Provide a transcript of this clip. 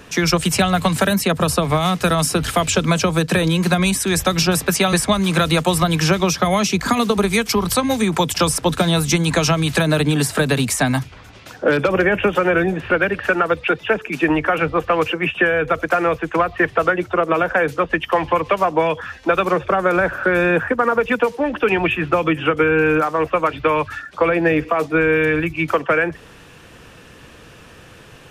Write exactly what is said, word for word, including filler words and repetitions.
Czy już oficjalna konferencja prasowa, teraz trwa przedmeczowy trening. Na miejscu jest także specjalny wysłannik Radia Poznań Grzegorz Hałasik. Halo, dobry wieczór. Co mówił podczas spotkania z dziennikarzami trener Nils Frederiksen? Dobry wieczór, trener Nils Frederiksen nawet przez czeskich dziennikarzy został oczywiście zapytany o sytuację w tabeli, która dla Lecha jest dosyć komfortowa, bo na dobrą sprawę Lech y, chyba nawet jutro punktu nie musi zdobyć, żeby awansować do kolejnej fazy Ligi Konferencji.